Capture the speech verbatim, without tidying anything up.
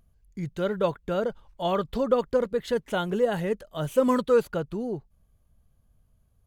इतर doctor ortho डॉक्टरपेक्षा चांगले आहेत असं म्हणतोयस का तू?